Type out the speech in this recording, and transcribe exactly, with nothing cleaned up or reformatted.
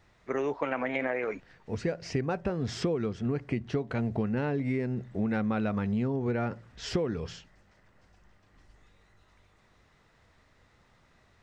produjo en la mañana de hoy. O sea, se matan solos, no es que chocan con alguien, una mala maniobra, solos.